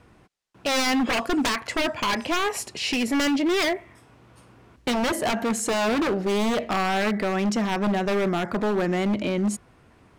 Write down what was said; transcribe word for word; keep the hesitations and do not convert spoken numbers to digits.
And welcome back to our podcast, She's an Engineer. In this episode, we are going to have another Remarkable Women in